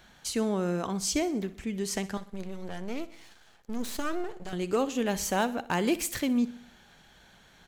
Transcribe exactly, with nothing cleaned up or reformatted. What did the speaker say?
euh, ancienne de plus de cinquante millions d'années. Nous sommes dans les gorges de la Save, à l'extrémité